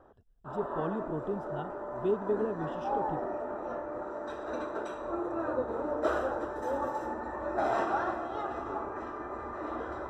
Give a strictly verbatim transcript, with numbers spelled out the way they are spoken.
जे पॉलीप्रोटीन्सना वेगवेगळ्या विशिष्ट ठिकाणी